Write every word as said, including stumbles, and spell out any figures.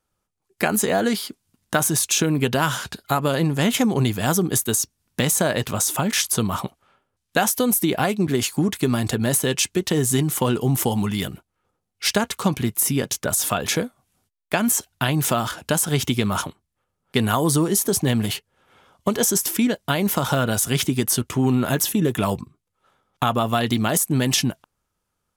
Ganz ehrlich, das ist schön gedacht, aber in welchem Universum ist es besser, etwas falsch zu machen? Lasst uns die eigentlich gut gemeinte Message bitte sinnvoll umformulieren. Statt kompliziert das Falsche, ganz einfach das Richtige machen. Genau so ist es nämlich. Und es ist viel einfacher, das Richtige zu tun, als viele glauben. Aber weil die meisten Menschen